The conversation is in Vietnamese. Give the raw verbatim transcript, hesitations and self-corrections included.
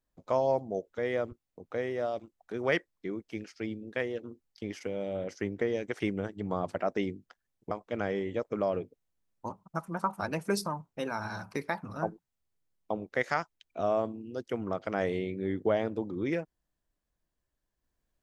có một cái một cái cái web kiểu chuyên stream cái chuyên stream cái cái phim nữa, nhưng mà phải trả tiền. Không, cái này chắc tôi lo được. Ủa, nó nó không phải Netflix không hay là cái khác nữa? Không, không cái khác. Um, nói chung là cái này người quen tôi gửi á.